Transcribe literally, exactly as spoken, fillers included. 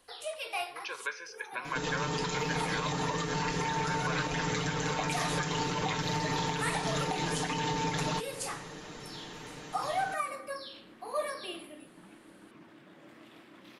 Muchas veces están marcadas por determinados problemas que se preparan en